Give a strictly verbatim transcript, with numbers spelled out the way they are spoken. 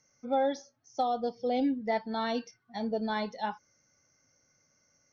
Rivers saw the film that night and the night after.